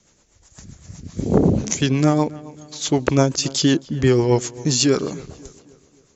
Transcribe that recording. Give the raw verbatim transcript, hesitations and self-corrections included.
финал субнатики белов zero